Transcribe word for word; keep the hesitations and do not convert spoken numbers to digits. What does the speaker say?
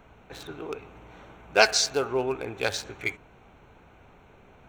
is to do it. That's the role and justification